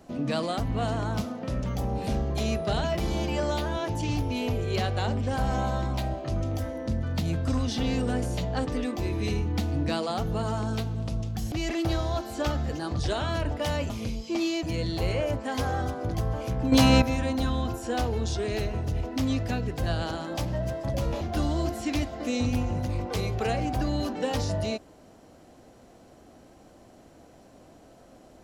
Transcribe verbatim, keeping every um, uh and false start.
голова. И поверила тебе я тогда, и кружилась от любви голова. Вернется к нам жаркой Неве лето, не вернется уже никогда. Тут цветы и пройдут дожди.